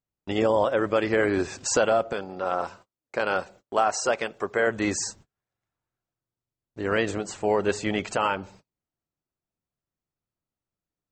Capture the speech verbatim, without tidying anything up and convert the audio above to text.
Neil, everybody here who's set up and uh, kind of last second prepared these the arrangements for this unique time.